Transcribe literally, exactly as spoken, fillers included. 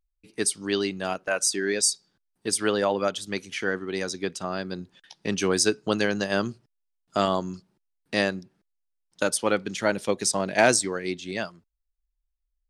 it's really not that serious. It's really all about just making sure everybody has a good time and enjoys it when they're in the M. Um, and that's what I've been trying to focus on as your A G M.